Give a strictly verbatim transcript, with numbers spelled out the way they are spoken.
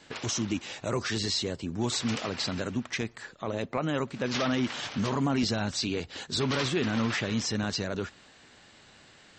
osudy. Rok šesťdesiaty ôsmy Alexander Dubček, ale aj plané roky tzv. Normalizácie zobrazuje najnovšia inscenácia Radoš